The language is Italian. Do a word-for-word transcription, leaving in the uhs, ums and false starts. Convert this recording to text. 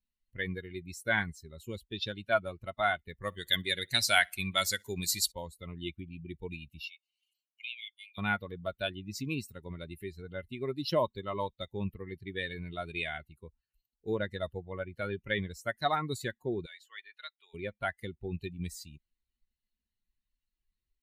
prendere le distanze. La sua specialità, d'altra parte, è proprio cambiare casacche in base a come si spostano gli equilibri politici. Prima ha abbandonato le battaglie di sinistra, come la difesa dell'articolo diciotto e la lotta contro le trivele nell'Adriatico. Ora che la popolarità del premier sta calando, si accoda ai suoi detrattori e attacca il ponte di Messina.